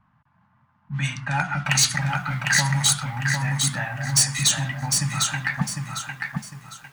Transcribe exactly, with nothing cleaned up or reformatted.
Beta ha trasformato il trono storico di Darren e suo nipote Mark.